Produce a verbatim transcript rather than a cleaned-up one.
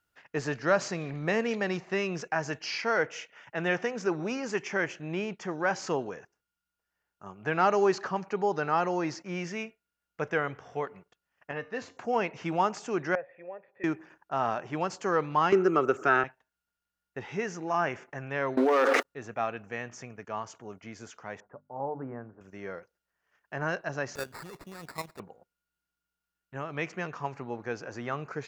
is addressing many, many things as a church, and there are things that we as a church need to wrestle with. Um, they're not always comfortable, they're not always easy, but they're important. And at this point, he wants to address, he wants to, uh, he wants to remind them of the fact that his life and their work is about advancing the gospel of Jesus Christ to all the ends of the earth. And I, as I said, it makes me uncomfortable. You know, it makes me uncomfortable because as a young Christian